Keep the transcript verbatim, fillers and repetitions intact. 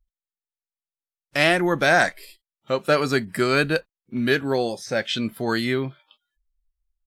And we're back. Hope that was a good mid-roll section for you.